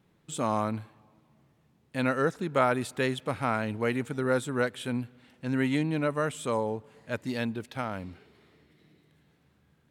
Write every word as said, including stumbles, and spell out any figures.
goes on, and our earthly body stays behind, waiting for the resurrection and the reunion of our soul at the end of time.